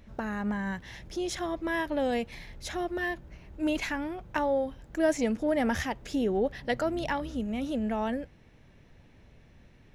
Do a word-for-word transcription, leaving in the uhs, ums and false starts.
ปลามาพี่ชอบมากเลยชอบมากมีทั้งเอาเกลือสีชมพูเนี่ยมาขัดผิวแล้วก็มีเอาหินเนี่ยหินร้อน